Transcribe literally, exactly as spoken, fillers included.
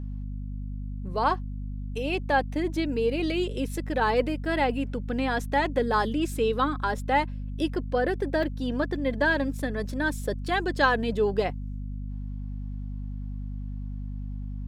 वाह्! एह् तत्थ जे मेरे लेई इस कराए दे घरै गी तुप्पने आस्तै दलाली सेवां आस्तै इक परत दर कीमत निर्धारण संरचना सच्चैं बचारने जोग ऐ।